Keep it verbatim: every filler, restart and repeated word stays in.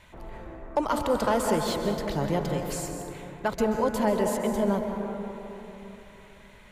Um acht Uhr dreißig mit Claudia Drews. Nach dem Urteil des Interna...